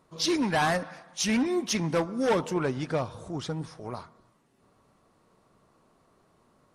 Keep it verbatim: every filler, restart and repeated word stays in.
竟然紧紧地握住了一个护身符了。